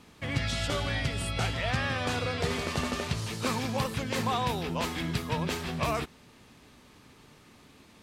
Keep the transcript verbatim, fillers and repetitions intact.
Возле молодых он